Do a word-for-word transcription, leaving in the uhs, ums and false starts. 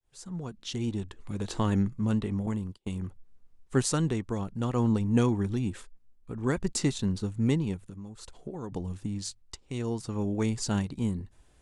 somewhat jaded by the time Monday morning came, for Sunday brought not only no relief, but repetitions of many of the most horrible of these tales of a wayside inn.